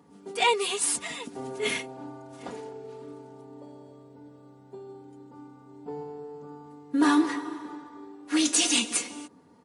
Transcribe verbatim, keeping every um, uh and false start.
Dennis! Mum, we did it!